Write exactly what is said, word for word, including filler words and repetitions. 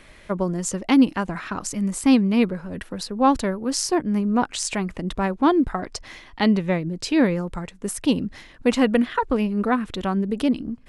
desirableness of any other house in the same neighbourhood for Sir Walter was certainly much strengthened by one part, and a very material part of the scheme, which had been happily engrafted on the beginning.